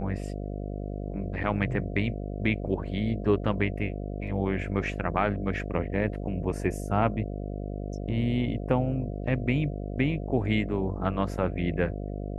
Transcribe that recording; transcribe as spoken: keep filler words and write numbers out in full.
esse, realmente é bem, bem corrido. Eu também tenho os meus trabalhos, meus projetos, como você sabe. E então é bem, bem corrido a nossa vida.